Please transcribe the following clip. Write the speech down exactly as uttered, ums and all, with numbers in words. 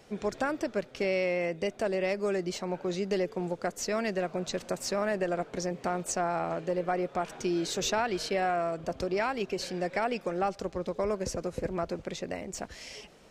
Importante perché detta le regole, diciamo così, delle convocazioni, della concertazione, della rappresentanza delle varie parti sociali, sia datoriali che sindacali, con l'altro protocollo che è stato firmato in precedenza.